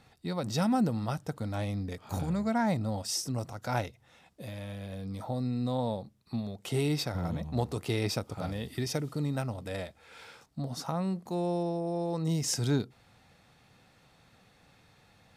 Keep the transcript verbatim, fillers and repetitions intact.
要は邪魔でも全くないんで、はい、このぐらいの質の高い、えー、日本のもう経営者がね、うん、元経営者とかね、はい、いらっしゃる国なので、もう参考にする